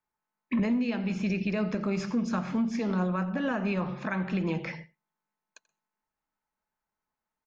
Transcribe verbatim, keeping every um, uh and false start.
Mendian bizirik irauteko hizkuntza funtzional bat dela dio Franklinek.